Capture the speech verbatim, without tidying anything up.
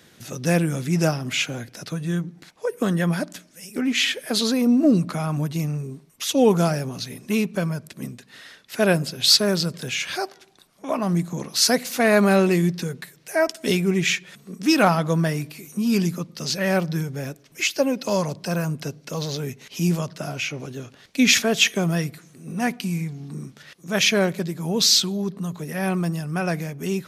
a derű, a vidámság. Tehát, hogy, hogy mondjam, hát végül is ez az én munkám, hogy én szolgáljam az én népemet, mint ferences, szerzetes. Hát van, amikor a szegfeje mellé ütök, tehát végül is virág, amelyik nyílik ott az erdőbe. Hát Isten őt arra teremtette, az az ő hivatása, vagy a kis fecske, amelyik neki veselkedik a hosszú útnak, hogy elmenjen melegebb